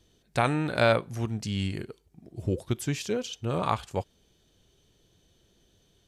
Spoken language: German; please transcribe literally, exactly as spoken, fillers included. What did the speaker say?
Dann äh, wurden die hochgezüchtet, ne, acht Wochen.